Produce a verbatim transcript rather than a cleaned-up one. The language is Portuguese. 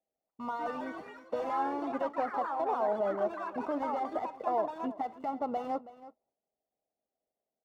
Mas ele é um diretor excepcional, velho. Inclusive, oh, Inception também eu